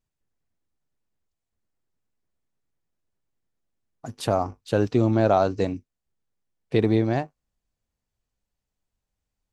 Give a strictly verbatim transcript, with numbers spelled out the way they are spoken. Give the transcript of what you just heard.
अच्छा, चलती हूँ मैं रात दिन, फिर भी मैं।